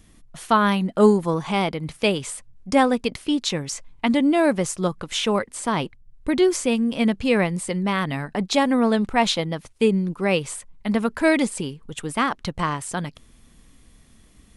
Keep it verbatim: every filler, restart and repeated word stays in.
Fine oval head and face, delicate features, and a nervous look of short sight, producing in appearance and manner a general impression of thin grace and of a courtesy which was apt to pass unaccounted.